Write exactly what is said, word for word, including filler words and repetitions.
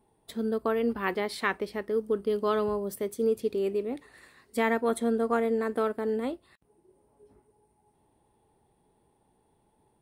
পছন্দ করেন ভাজার সাথে সাথে উপর দিয়ে গরম অবস্থায় চিনি ছিটিয়ে দিবেন। যারা পছন্দ করেন না দরকার নাই।